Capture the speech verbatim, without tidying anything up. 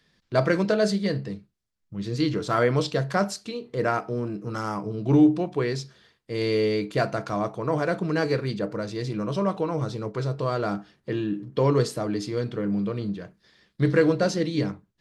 La pregunta es la siguiente. Muy sencillo. Sabemos que Akatsuki era un, una- un grupo, pues, eh, que atacaba a Konoha. Era como una guerrilla, por así decirlo. No solo a Konoha, sino pues a toda la, el, todo lo establecido dentro del mundo ninja. Mi pregunta sería...